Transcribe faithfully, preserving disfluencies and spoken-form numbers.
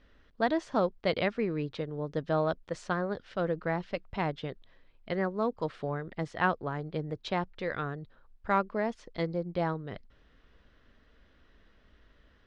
Let us hope that every region will develop the silent photographic pageant in a local form as outlined in the chapter on Progress and Endowment.